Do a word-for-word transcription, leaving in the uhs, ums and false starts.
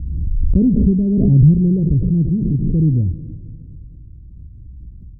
परिच्छेदावर आधारलेल्या प्रश्नाची उत्तरे द्या.